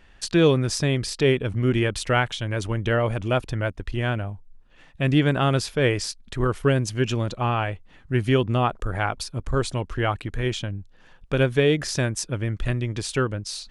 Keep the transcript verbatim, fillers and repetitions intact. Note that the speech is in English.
still in the same state of moody abstraction as when Darrow had left him at the piano. And even Anna's face, to her friend's vigilant eye, revealed not, perhaps, a personal preoccupation, but a vague sense of impending disturbance.